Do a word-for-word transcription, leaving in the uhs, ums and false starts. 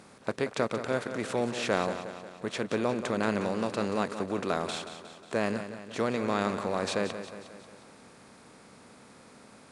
I picked up a perfectly formed shell, which had belonged to an animal not unlike the woodlouse. Then, joining my uncle, I said,